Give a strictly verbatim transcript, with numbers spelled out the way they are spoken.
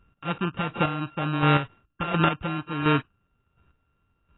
I can catch on somewhere, hide my pencil with